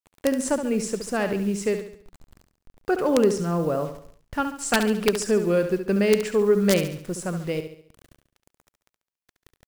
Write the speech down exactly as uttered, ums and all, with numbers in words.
Then suddenly subsiding, he said, "But all is now well. Tant Sannie gives her word that the maid shall remain for some day."